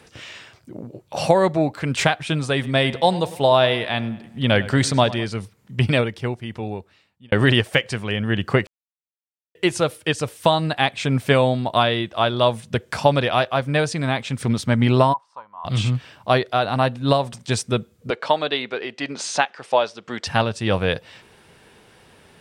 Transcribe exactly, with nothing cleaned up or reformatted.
horrible contraptions they've made on the fly, and you know, gruesome ideas of being able to kill people, you know, really effectively and really quick. It's a it's a fun action film. I I love the comedy. I, I've never seen an action film that's made me laugh so much. Mm-hmm. I and I loved just the the comedy, but it didn't sacrifice the brutality of it.